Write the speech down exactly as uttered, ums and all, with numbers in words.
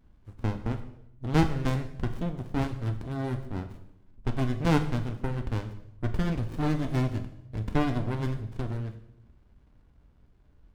Return to slowly aged and carry the woman and children